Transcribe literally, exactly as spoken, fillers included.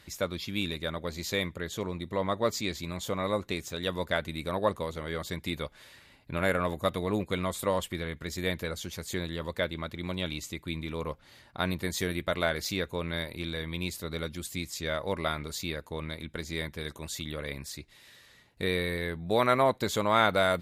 di stato civile, che hanno quasi sempre solo un diploma qualsiasi, non sono all'altezza. Gli avvocati dicono qualcosa, ma abbiamo sentito, non era un avvocato qualunque il nostro ospite, era il presidente dell'Associazione degli Avvocati Matrimonialisti, e quindi loro hanno intenzione di parlare sia con il ministro della Giustizia Orlando sia con il presidente del Consiglio Renzi. Eh, buonanotte, sono Ada.